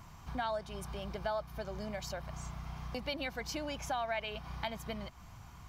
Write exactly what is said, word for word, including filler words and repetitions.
Technologies being developed for the lunar surface. We've been here for two weeks already, and it's been